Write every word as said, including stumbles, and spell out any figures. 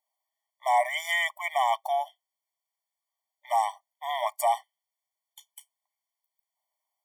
narị ihe ekwe na-akụ na mmụta.